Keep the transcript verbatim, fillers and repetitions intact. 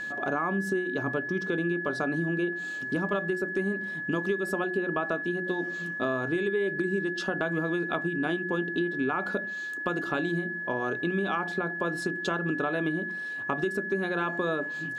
आप आराम से यहाँ पर ट्वीट करेंगे, परेशान नहीं होंगे। यहाँ पर आप देख सकते हैं नौकरियों के सवाल की अगर बात आती है तो रेलवे, गृह, रक्षा, डाक विभाग में अभी नौ पॉइंट आठ लाख पद खाली हैं और इनमें आठ लाख पद सिर्फ चार मंत्रालय में हैं। आप देख सकते हैं अगर आप